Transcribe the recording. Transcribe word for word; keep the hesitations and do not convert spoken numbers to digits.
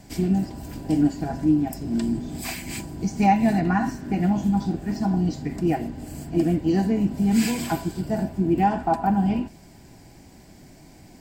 de nuestras niñas y niños. Este año, además, tenemos una sorpresa muy especial. El veintidós de diciembre, Azpitita recibirá a Papá Noel